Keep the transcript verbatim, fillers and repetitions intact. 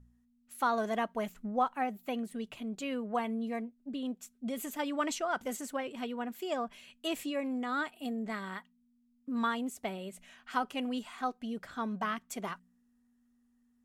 follow that up with what are the things we can do when you're being, this is how you want to show up. This is what, how you want to feel. If you're not in that mind space, how can we help you come back to that?